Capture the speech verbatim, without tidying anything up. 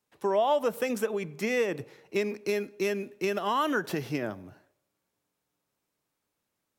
for all the things that we did in, in, in, in honor to him.